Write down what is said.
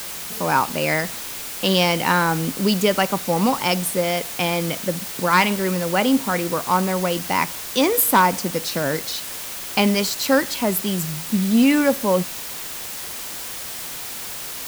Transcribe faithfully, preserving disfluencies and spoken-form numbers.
out there. And um, we did like a formal exit, and the bride and groom and the wedding party were on their way back inside to the church. And this church has these beautiful